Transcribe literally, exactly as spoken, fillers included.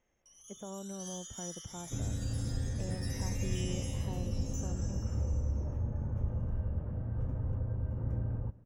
It's all a normal part of the process. And Kathy has some